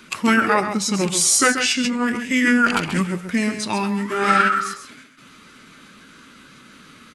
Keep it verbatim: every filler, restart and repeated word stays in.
clear out this little section right here. I do have pants on, you guys.